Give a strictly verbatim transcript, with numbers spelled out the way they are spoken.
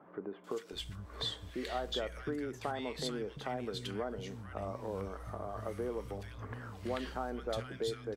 for this purpose. See, I've got three simultaneous timers running uh, or uh, available. One times out the basic